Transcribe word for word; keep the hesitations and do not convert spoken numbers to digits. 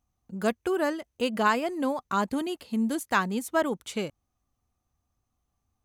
Guttural એ ગાયનનું આધુનિક હિન્દુસ્તાની સ્વરૂપ છે.